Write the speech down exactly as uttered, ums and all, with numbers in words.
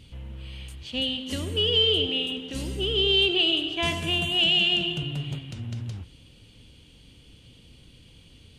সেই তুমি নেই, তুমি নেই সাথে।